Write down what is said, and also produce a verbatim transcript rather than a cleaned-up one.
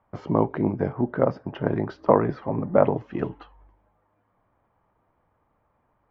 Smoking their hookahs and trading stories from the battlefield.